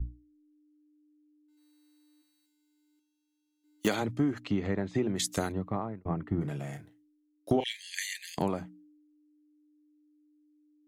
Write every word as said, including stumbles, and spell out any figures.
Ja hän pyyhkii heidän silmistään joka ainoan kyyneleen. Kuolema ei enää ole.